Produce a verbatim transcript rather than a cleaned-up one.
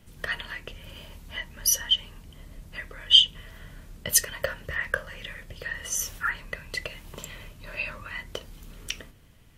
kind of like head massaging hairbrush. It's gonna come back later because I am going to get your hair wet.